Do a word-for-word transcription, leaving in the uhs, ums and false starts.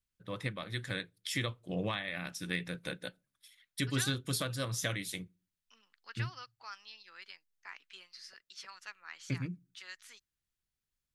很多天吧，就可能去到国外啊之类的等等，就不是我觉得，不算这种小旅行。嗯，我觉得嗯我的观念有一点改变，就是以前我在马来西亚嗯哼，觉得自己